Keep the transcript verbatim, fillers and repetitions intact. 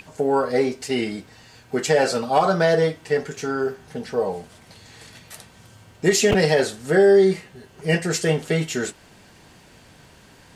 four A T, which has an automatic temperature control. This unit has very interesting features.